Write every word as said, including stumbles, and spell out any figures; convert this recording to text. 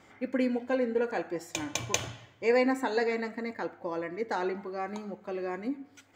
ఇప్పుడు ఈ ముక్కలు ఇందులో కలిపేస్తున్నాను. ఏవైనా చల్లగైనాకనే కలుపుకోవాలండి, తాలింపు కానీ ముక్కలు కానీ.